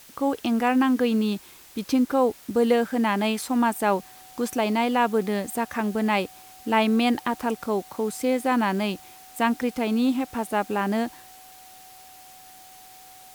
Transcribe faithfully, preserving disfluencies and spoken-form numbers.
खौ एंगारनांगैनि बिथिंखौ बोलो होनानै समाजाव गुस्लायनाय लाबोनो जाखांबोनाय लाइमेन आथालखौ खौसे जानानै जांख्रिथायनि हेफाजाब लानो